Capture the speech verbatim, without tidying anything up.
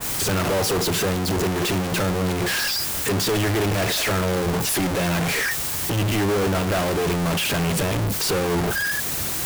set up all sorts of things within your team internally. Until you're getting external feedback, you're really not validating much to anything. So